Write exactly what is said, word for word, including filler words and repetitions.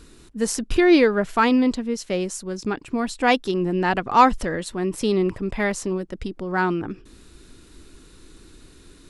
The superior refinement of his face was much more striking than that of Arthur's when seen in comparison with the people round them.